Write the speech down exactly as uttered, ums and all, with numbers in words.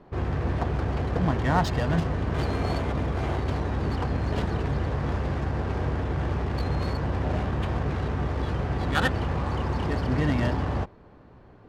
Oh my gosh, Kevin. Got it? Yep, I'm getting it.